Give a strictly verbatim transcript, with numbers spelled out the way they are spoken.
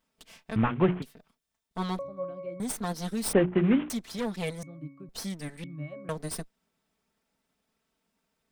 Margot Stiffer. En entrant dans l'organisme, un virus se multiplie en réalisant des copies de lui-même lors de ce